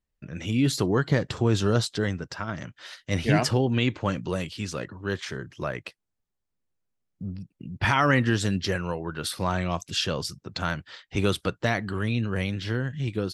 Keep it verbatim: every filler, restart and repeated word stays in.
and he used to work at Toys R Us during the time. And he yeah. told me point blank, he's like, Richard, like, Power Rangers in general were just flying off the shelves at the time. He goes, but that Green Ranger, he goes,